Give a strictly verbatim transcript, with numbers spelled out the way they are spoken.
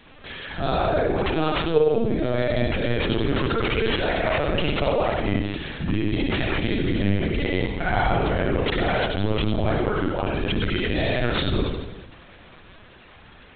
Uh, also, you know, and, and it was a good shot. I can't call like the, the, the beginning of the game. I was at those guys. It wasn't like where we wanted it to be. And